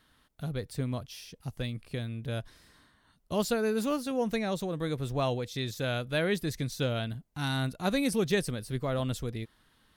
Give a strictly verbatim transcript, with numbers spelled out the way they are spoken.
a bit too much, I think. And uh, also, there's also one thing I also want to bring up as well, which is uh, there is this concern, and I think it's legitimate, to be quite honest with you.